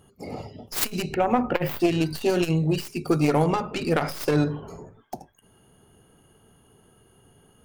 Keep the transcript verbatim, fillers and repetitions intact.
Si diploma presso il Liceo Linguistico di Roma P. Russell.